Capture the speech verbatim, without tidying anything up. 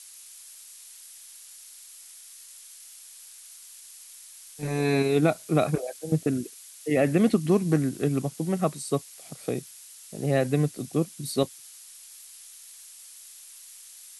آه لا لا، هي قدمت ال... هي قدمت الدور بال... اللي مطلوب منها بالظبط حرفيا. يعني هي قدمت الدور بالظبط.